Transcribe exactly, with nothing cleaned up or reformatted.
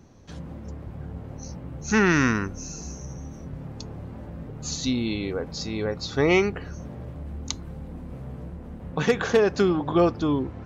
Hmm. Let's see, let's see, let's think. We're going to go to